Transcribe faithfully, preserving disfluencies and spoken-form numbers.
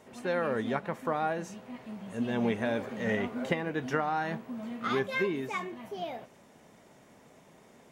There are yucca fries, and then we have a Canada Dry with these.